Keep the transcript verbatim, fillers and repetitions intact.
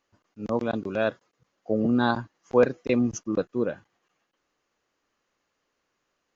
No glandular, con una fuerte musculatura.